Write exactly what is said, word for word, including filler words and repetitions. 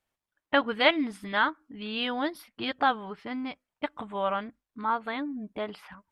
Agdal n zzna d yiwen seg yiṭabuten iqburen maḍi n talsa.